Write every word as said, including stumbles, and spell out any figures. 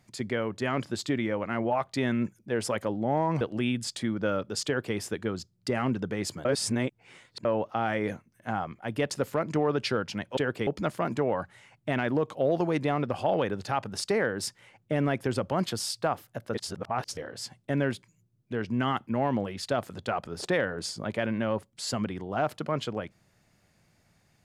to go down to the studio, and I walked in. There's like a long that leads to the the staircase that goes down to the basement. A snake. So I um, I get to the front door of the church, and I staircase, open the front door, and I look all the way down to the hallway to the top of the stairs, and like there's a bunch of stuff at the, the stairs, and there's there's not normally stuff at the top of the stairs. Like I didn't know if somebody left a bunch of like